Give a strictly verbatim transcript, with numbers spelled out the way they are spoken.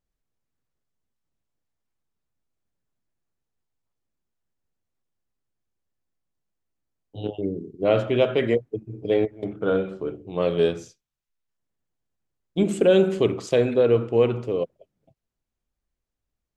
Hum, eu acho que eu já peguei esse trem em Frankfurt uma vez. Em Frankfurt, saindo do aeroporto.